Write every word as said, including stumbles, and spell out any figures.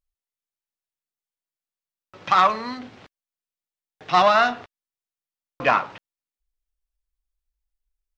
Pound, power, doubt.